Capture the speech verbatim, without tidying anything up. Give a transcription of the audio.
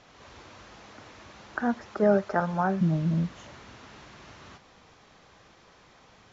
как сделать алмазный меч